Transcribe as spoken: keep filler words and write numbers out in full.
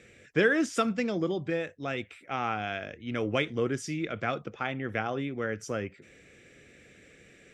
There is something a little bit like, uh, you know, White Lotus-y about the Pioneer Valley, where it's like